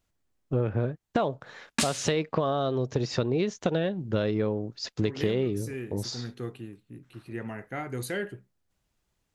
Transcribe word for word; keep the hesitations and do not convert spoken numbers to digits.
Aham. Então, passei com a nutricionista, né? Daí eu Eu lembro que expliquei você, você os. comentou que, que, que queria marcar, deu certo?